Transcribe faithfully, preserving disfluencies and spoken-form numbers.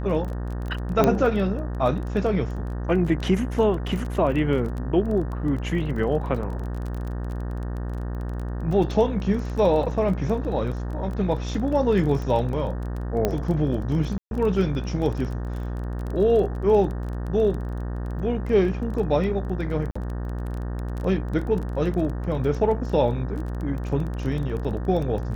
그럼 근데 어. 한 장이었냐? 아니 세 장이었어. 아니 근데 기숙사 기숙사 아니면 너무 그 주인이 명확하잖아. 뭐 전 기숙사 사람 비상점 아니었어? 아무튼 막 십오만 원이 거기서 나온 거야. 어. 그래서 그거 보고 눈 흰 부러져 있는데 중간에 뒤에서 어, 야, 너 뭐 이렇게 현금 많이 갖고 댕겨 하니까 아니 내 건 아니고 그냥 내 서랍에서 나왔는데 그 전 주인이 여기다 놓고 간 거 같은데